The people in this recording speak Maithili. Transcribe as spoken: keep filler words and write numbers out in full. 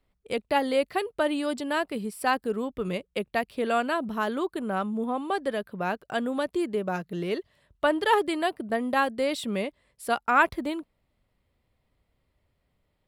एकटा लेखन परियोजनाक हिस्साक रूपमे एकटा खेलौना भालुक नाम मुहम्मद रखबाक अनुमति देबाक लेल पन्द्रह दिनक दण्डादेशमे सँ आठ दिन।